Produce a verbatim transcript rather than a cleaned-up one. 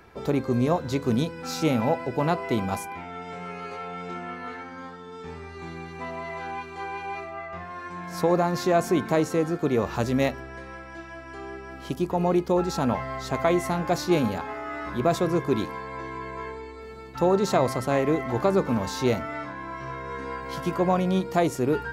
取り組みを軸に支援を行っています。相談しやすい体制づくりをはじめ、引きこもり当事者の社会参加支援や居場所づくり、当事者を支えるご家族の支援、引きこもりに対する